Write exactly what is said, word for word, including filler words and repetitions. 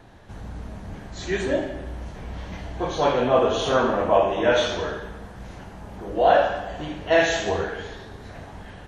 Excuse me? Looks like another sermon about the S word. The what? The S word.